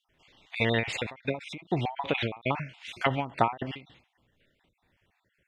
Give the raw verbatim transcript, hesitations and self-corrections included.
É, você vai dar cinco voltas lá, fica à vontade.